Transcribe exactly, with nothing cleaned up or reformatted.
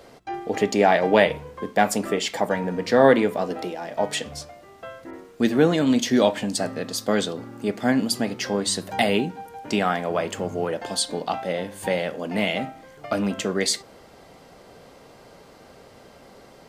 or to D I away, with Bouncing Fish covering the majority of other D I options. With really only two options at their disposal, the opponent must make a choice of A. DIing away to avoid a possible up air, fair or nair, only to risk